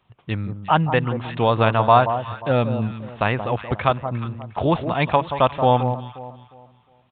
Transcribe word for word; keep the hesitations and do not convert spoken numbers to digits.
im Anwendungsstore seiner Wahl, ähm, sei es auf bekannten großen Einkaufsplattformen